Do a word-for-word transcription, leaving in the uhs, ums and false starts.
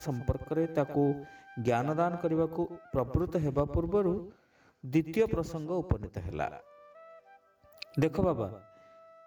ସମ୍ପର୍କରେ ତାକୁ ଜ୍ଞାନଦାନ କରିବାକୁ ପ୍ରବୃତ୍ତ ହେବା ପୂର୍ବରୁ ଦ୍ୱିତୀୟ ପ୍ରସଙ୍ଗ ଉପନୀତ ହେଲା। ଦେଖ ବାବା,